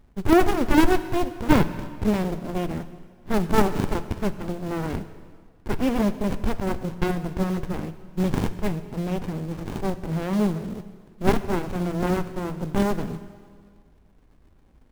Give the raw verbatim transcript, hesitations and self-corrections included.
Gordon David said, "Quick," commanded the leader, her voice felt perfectly low. For even if Miss Pepperlet was out of the dormitory, Missus Prince, the matron, was asleep in her own room, working on the lower floor of the building.